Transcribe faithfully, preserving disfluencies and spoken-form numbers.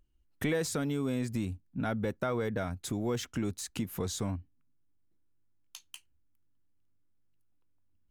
Clear sunny Wednesday na better weather to wash clothes keep for sun.